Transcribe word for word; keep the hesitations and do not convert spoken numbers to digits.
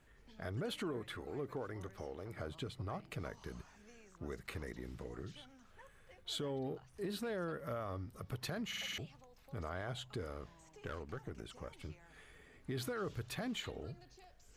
And Mister O'Toole, according to polling, has just not connected with Canadian voters. So is there um, a potential, and I asked uh, Darrell Bricker this question, is there a potential